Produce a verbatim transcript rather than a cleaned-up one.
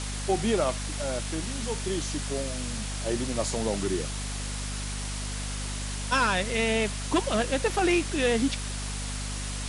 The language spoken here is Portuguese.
Ô Bira, é, feliz ou triste com a eliminação da Hungria? Ah, é, como eu até falei, a gente